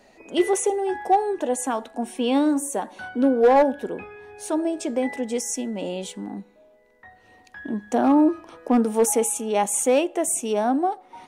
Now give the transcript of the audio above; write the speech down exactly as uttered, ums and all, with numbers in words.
E você não encontra essa autoconfiança no outro, somente dentro de si mesmo. Então, quando você se aceita, se ama,